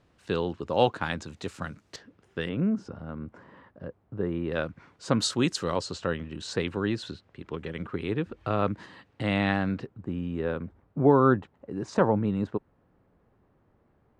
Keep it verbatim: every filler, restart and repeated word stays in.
filled with all kinds of different things. Um, uh, the uh, some sweets. We're also starting to do savories because people are getting creative. Um, and the um, word, several meanings, but